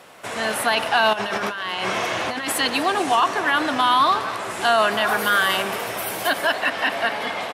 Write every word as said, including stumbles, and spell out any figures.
And it's like, oh, never mind. Then I said, you want to walk around the mall? Oh, never mind.